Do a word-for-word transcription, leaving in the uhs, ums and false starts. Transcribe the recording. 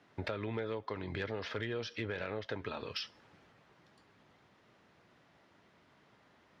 Continental húmedo con inviernos fríos y veranos templados.